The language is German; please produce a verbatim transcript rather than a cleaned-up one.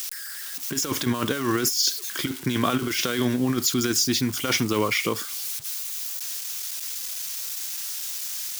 Bis auf den Mount Everest glückten ihm alle Besteigungen ohne zusätzlichen Flaschensauerstoff.